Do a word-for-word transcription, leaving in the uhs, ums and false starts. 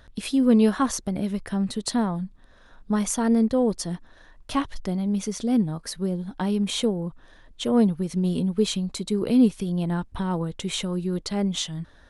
If you and your husband ever come to town, my son and daughter, Captain and Missus Lennox, will, I am sure, join with me in wishing to do anything in our power to show you attention.